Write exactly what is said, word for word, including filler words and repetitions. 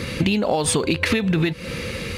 also equipped with